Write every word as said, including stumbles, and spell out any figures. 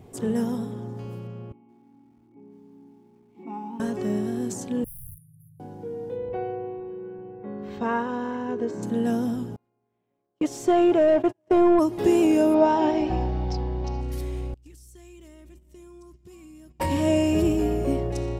love, Father's love, Father's love. You said everything will be alright. You said everything will be okay.